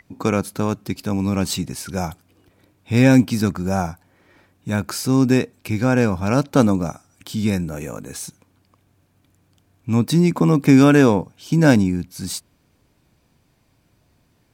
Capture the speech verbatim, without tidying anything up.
ここから伝わってきたものらしいですが、平安貴族が薬草で汚れを払ったのが起源のようです。後にこの汚れを雛に移し、